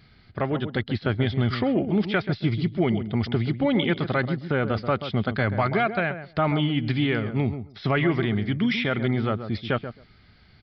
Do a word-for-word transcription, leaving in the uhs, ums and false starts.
проводят такие совместные шоу, ну, в частности, в Японии, потому что в Японии эта традиция достаточно такая богатая, там и две, ну, в свое время ведущие организации, сейчас